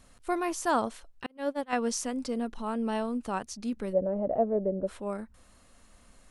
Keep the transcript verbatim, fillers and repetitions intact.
For myself, I know that I was sent in upon my own thoughts deeper than I had ever been before.